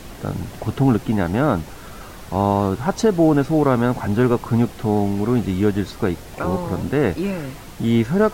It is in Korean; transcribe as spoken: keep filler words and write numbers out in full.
어떤 고통을 느끼냐면 어, 하체 보온에 소홀하면 관절과 근육통으로 이제 이어질 수가 있고 어, 그런데 예. 이 혈액